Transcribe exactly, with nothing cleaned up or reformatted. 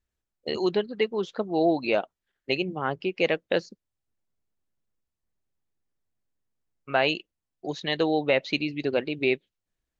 उधर तो देखो उसका वो हो गया, लेकिन वहां के कैरेक्टर्स, भाई उसने तो वो वेब सीरीज भी तो कर ली, वेब